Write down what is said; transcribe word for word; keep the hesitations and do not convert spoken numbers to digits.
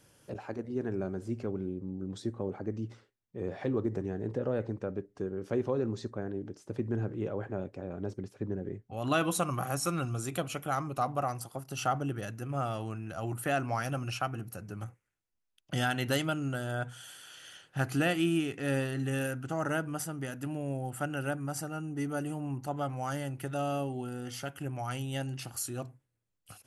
الحاجات دي يعني المزيكا والموسيقى والحاجات دي آه، حلوه جدا. يعني انت ايه رايك؟ انت بت... في اي فوائد الموسيقى يعني بتستفيد منها بايه، او احنا كناس بنستفيد منها بايه؟ والله بص، انا بحس ان المزيكا بشكل عام بتعبر عن ثقافة الشعب اللي بيقدمها، او ال- أو الفئة المعينة من الشعب اللي بتقدمها. يعني دايما آه، هتلاقي آه، اللي بتوع الراب مثلا بيقدموا فن الراب مثلا، بيبقى ليهم طبع معين كده وشكل معين، شخصيات